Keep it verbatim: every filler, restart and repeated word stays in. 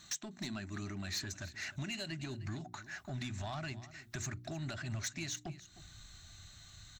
Stop nie my broer en my suster, moenie dat dit jou blok om die waarheid te verkondig en nog steeds op